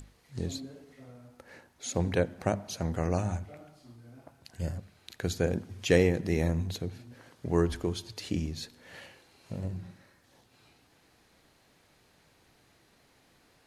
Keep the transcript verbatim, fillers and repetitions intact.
Yes. Somdet Prat Sangarat. Yeah, because the J at the ends of words goes to T's. Um,